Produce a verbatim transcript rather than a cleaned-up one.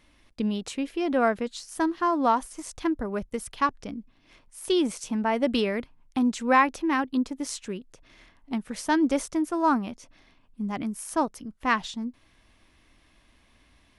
Dmitri Fyodorovich somehow lost his temper with this captain, seized him by the beard, and dragged him out into the street, and for some distance along it, in that insulting fashion.